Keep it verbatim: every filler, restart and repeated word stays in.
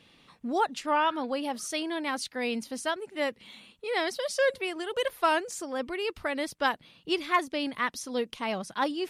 What drama we have seen on our screens for something that, you know, is supposed to be a little bit of fun, Celebrity Apprentice, but it has been absolute chaos. Are you